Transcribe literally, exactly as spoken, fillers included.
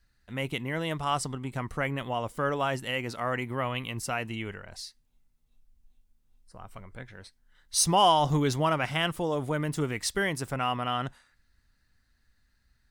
make it nearly impossible to become pregnant while a fertilized egg is already growing inside the uterus. That's a lot of fucking pictures. Small, who is one of a handful of women to have experienced the phenomenon,